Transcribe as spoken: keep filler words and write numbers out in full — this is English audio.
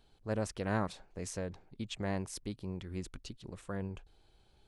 "Let us get out," they said, each man speaking to his particular friend.